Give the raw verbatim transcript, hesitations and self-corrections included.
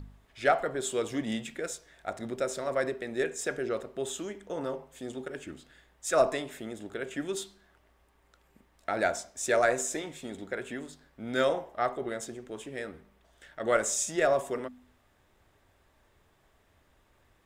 Já para pessoas jurídicas, a tributação ela vai depender se a P J possui ou não fins lucrativos. Se ela tem fins lucrativos, aliás, se ela é sem fins lucrativos, não há cobrança de imposto de renda. Agora, se ela for uma